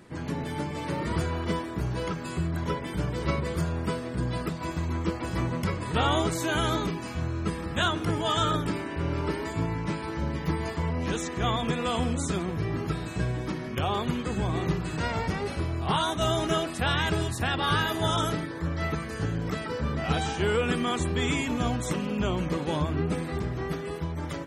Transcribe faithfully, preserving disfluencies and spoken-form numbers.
Lonesome number one, just call me lonesome number one. Although no titles have I won, I surely must be lonesome number one.